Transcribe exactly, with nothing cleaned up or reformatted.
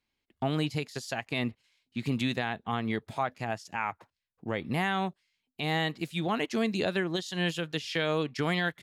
It only takes a second. You can do that on your podcast app right now. And if you want to join the other listeners of the show, join our